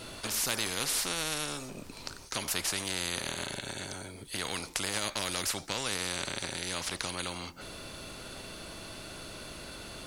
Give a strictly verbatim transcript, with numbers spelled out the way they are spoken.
Seriøs kampfiksing i, i ordentlig A-lagsfotball i, i Afrika mellom